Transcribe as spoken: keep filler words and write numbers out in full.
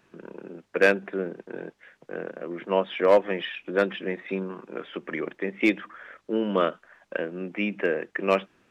perante os nossos jovens estudantes do ensino superior. Tem sido uma medida que nós